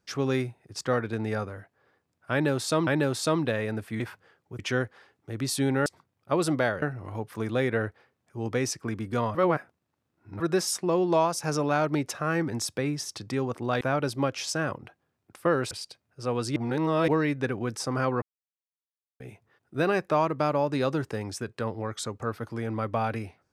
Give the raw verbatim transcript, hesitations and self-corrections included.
Actually, it started in the other. I know some I know someday in the future, maybe sooner, I was embarrassed, or hopefully later, it will basically be gone. For this slow loss has allowed me time and space to deal with life without as much sound. At first, as I was young, I worried that it would somehow replace me. Then I thought about all the other things that don't work so perfectly in my body.